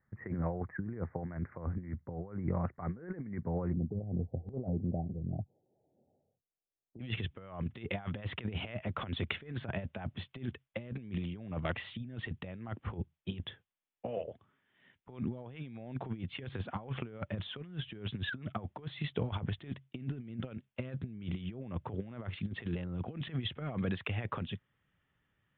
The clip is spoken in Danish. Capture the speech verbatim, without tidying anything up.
Tinget over tidligere formand for Nye Borgerlige, og også bare medlem af Nye Borgerlige, men det har han så heller ikke engang den her. Det vi skal spørge om, det er, hvad skal det have af konsekvenser, at der er bestilt atten millioner vacciner til Danmark på et år? På en uafhængig morgen kunne vi i tirsdags afsløre, at Sundhedsstyrelsen siden august sidste år har bestilt intet mindre end atten millioner coronavacciner til landet. Og grunden til, at vi spørger om, hvad det skal have konsekvenser,